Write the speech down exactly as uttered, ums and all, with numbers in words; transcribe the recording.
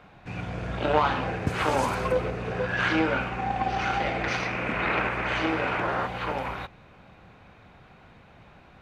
One, four, zero, six, zero, four.